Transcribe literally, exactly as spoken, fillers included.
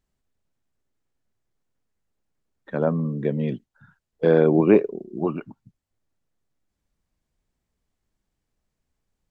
كلام جميل. آه وغير